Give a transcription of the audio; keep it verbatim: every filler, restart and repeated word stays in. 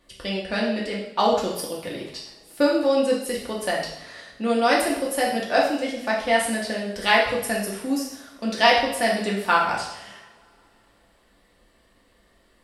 bringen können, mit dem Auto zurückgelegt. fünfundsiebzig Prozent. Nur neunzehn Prozent mit öffentlichen Verkehrsmitteln, drei Prozent zu Fuß und drei Prozent mit dem Fahrrad.